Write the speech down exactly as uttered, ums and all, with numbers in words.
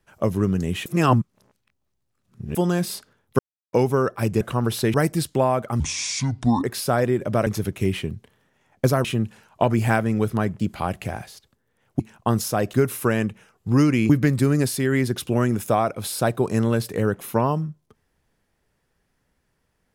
of rumination. Now, mindfulness over I did conversation. Write this blog. I'm super excited about intensification, as I I'll be having with my podcast on psych. Good friend Rudy. We've been doing a series exploring the thought of psychoanalyst Erich Fromm.